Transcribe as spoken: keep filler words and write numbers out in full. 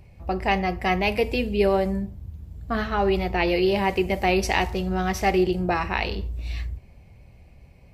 Pagka nagka-negative yun, makahawi na tayo, ihahatid na tayo sa ating mga sariling bahay.